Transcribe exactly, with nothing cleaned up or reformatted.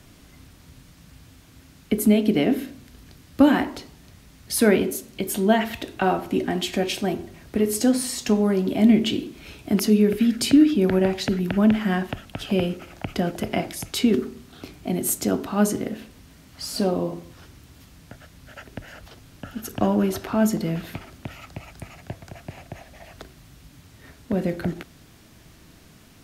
it's negative, but, sorry, it's, it's left of the unstretched length, but it's still storing energy. And so your V two here would actually be one half K delta X two, and it's still positive. So it's always positive, whether comp